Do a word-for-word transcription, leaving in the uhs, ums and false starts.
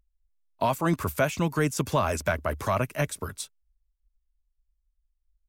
Offering professional-grade supplies backed by product experts,